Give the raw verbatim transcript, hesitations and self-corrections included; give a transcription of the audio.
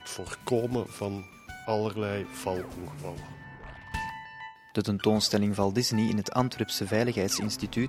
voorkomen van allerlei valongevallen. De tentoonstelling Val Disney in het Antwerpse Veiligheidsinstituut